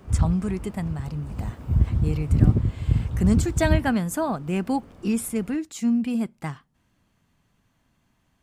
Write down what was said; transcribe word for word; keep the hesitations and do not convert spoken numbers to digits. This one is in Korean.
전부를 뜻하는 말입니다. 예를 들어 그는 출장을 가면서 내복 일 습을 준비했다.